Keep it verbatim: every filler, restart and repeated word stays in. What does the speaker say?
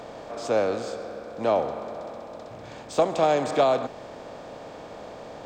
says no. Sometimes God